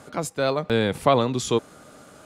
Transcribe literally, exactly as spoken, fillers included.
Castela, é, falando sobre